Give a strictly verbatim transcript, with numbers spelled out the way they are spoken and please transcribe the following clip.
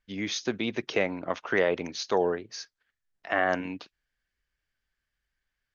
used to be the king of creating stories, and